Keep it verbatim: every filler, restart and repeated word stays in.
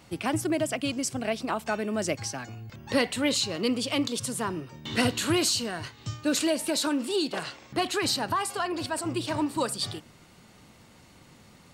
Wie kannst du mir das Ergebnis von Rechenaufgabe Nummer sechs sagen? Patricia, nimm dich endlich zusammen. Patricia, du schläfst ja schon wieder. Patricia, weißt du eigentlich, was um dich herum vor sich geht?